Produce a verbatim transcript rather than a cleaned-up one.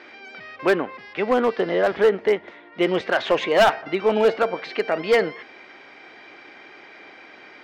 Bueno, qué bueno tener al frente de nuestra sociedad, digo nuestra porque es que también